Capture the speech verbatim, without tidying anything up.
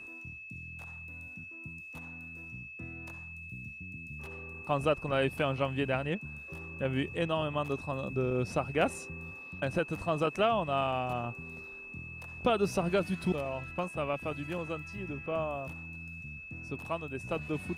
Transat qu'on avait fait en janvier dernier. Il y a eu énormément de, de sargasses. Et cette transat là, on a pas de sargasses du tout. Alors je pense que ça va faire du bien aux Antilles de ne pas se prendre des stades de foot